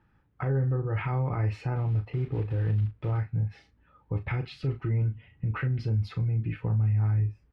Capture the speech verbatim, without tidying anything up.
I remember how I sat on the table there in blackness, with patches of green and crimson swimming before my eyes.